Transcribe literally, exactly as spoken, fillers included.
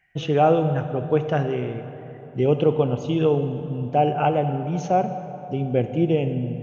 Han llegado unas propuestas de, de otro conocido, un, un tal Alan Urizar, de invertir en